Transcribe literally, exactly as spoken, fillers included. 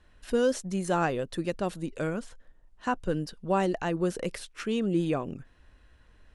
first desire to get off the earth happened while I was extremely young.